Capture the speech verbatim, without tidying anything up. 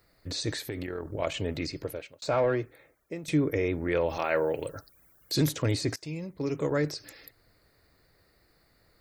six-figure Washington, D C professional salary into a real high roller. Since twenty sixteen, Politico writes,